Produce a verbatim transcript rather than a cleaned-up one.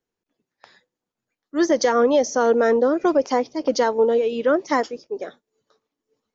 روز جهانی سالمندان رو به تک تک جوونای ایران تبریک میگم.